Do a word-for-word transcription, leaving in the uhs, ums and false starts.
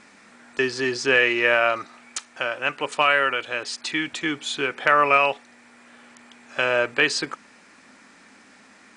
This is a um, uh, an amplifier that has two tubes uh, parallel. Uh, basic